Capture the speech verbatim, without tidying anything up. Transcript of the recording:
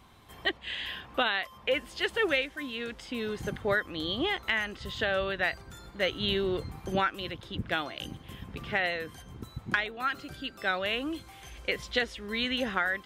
But it's just a way for you to support me and to show that that you want me to keep going, because I want to keep going. It's just really hard